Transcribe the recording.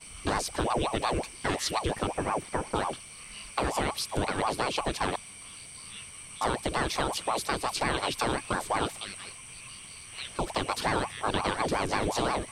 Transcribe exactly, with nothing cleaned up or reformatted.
Das kommt mir bekannt als Welcome. Und er selbst wurde über solche Urteile, sagte Deutschlands größter Sozialrechtler auf Live. Auch der Betrag wurde er Urteil sein sollen.